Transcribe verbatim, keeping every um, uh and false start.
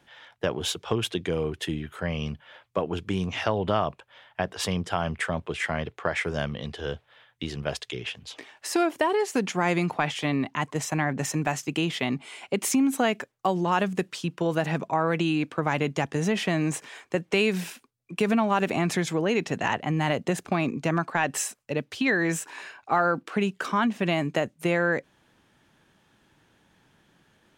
that was supposed to go to Ukraine, but was being held up at the same time Trump was trying to pressure them into these investigations. So if that is the driving question at the center of this investigation, it seems like a lot of the people that have already provided depositions, that they've given a lot of answers related to that, and that at this point, Democrats, it appears, are pretty confident that they're